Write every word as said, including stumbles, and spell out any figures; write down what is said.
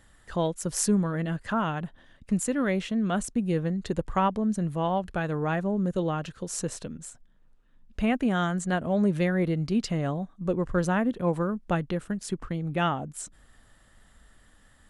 cults of Sumer and Akkad, consideration must be given to the problems involved by the rival mythological systems. Pantheons not only varied in detail, but were presided over by different supreme gods.